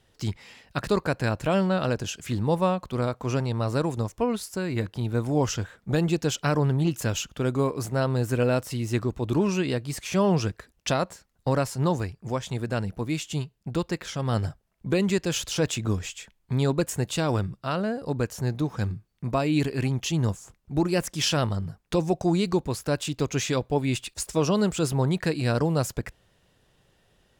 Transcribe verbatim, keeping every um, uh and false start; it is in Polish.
Aktorka teatralna, ale też filmowa, która korzenie ma zarówno w Polsce, jak i we Włoszech. Będzie też Aaron Milcarz, którego znamy z relacji z jego podróży, jak i z książek Czad oraz nowej, właśnie wydanej powieści Dotyk szamana. Będzie też trzeci gość, nieobecny ciałem, ale obecny duchem. Bair Rinčinov, burjacki szaman. To wokół jego postaci toczy się opowieść w stworzonym przez Monikę i Aruna spektaklu.